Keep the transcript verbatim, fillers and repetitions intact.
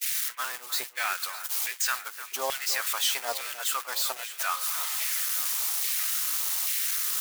rimane lusingato, pensando che Johnny sia affascinato dalla sua personalità.